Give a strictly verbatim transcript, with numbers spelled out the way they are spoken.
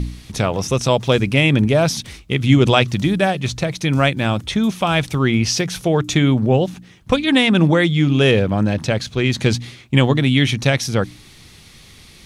Tell us. Let's all play the game and guess. If you would like to do that, just text in right now, two five three, six four two, WOLF. Put your name and where you live on that text, please, because, you know, we're going to use your text as our